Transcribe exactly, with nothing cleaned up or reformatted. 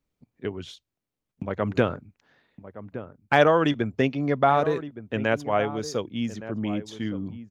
It was like, I'm done. Like, I'm done. I had already been thinking about it, and that's why it was so easy for me to